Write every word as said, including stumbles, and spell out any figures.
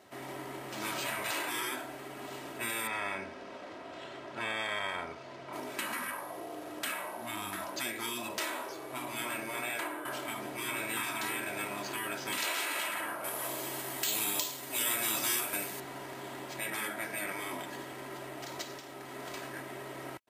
And, and we'll take all the, put one in one end first, put one in the other end, and then we'll start us up. We'll line those up and be back with you in a moment.